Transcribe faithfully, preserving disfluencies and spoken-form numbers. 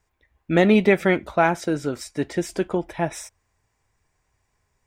Many different classes of statistical tests